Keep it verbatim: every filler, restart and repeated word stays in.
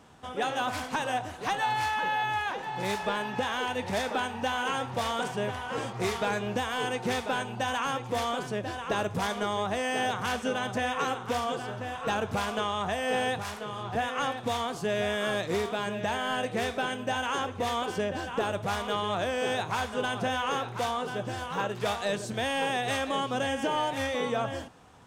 یالا هله هله ای بندر که بندر عباسه ای بندر که بندر عباسه در پناه حضرت عباس در پناه عباسه ای بندر که بندر عباسه در پناه حضرت عباس هر جا اسم امام رضا میاد